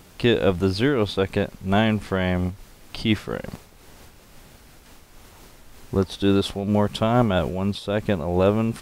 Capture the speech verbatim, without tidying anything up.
kit of the zero second nine frame keyframe. Let's do this one more time at one second eleven.